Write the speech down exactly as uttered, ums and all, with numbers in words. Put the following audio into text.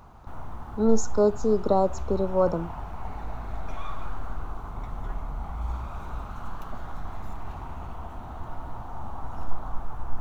Мисс Кэти играет с переводом.